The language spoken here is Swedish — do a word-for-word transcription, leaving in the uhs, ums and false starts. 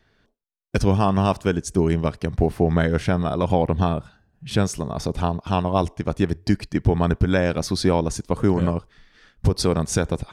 Jag tror han har haft väldigt stor inverkan på att få mig att känna eller ha de här känslorna. Så att han, han har alltid varit jävligt duktig på att manipulera sociala situationer ja. på ett sådant sätt att